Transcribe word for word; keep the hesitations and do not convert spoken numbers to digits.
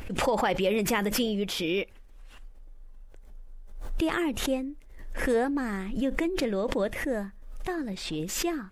破坏别人家的金鱼池。第二天，河马又跟着罗伯特到了学校。